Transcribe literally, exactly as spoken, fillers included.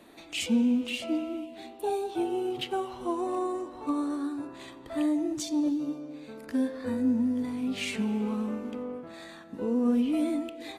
痴痴念一朝红花盼几个寒来暑往，我愿